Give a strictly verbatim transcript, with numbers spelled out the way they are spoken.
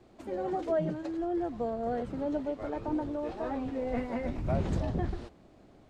Si Lolo Boy, yung Lolo Boy. Si Lolo Boy pala itong nagluto.